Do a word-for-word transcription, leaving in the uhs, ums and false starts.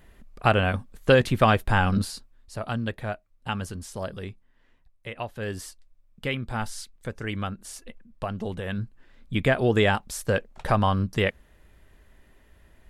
I don't know, thirty-five pounds, so undercut Amazon slightly. It offers Game Pass for three months bundled in. You get all the apps that come on the